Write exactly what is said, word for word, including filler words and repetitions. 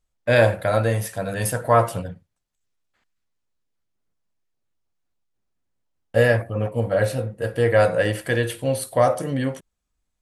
É, canadense. Canadense é quatro, né? É, quando conversa é pegada. Aí ficaria tipo uns quatro mil.